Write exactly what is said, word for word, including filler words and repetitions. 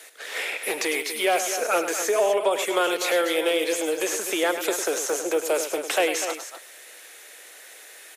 Indeed, yes, and it's all about humanitarian aid, isn't it? This is the emphasis, isn't it, that's been placed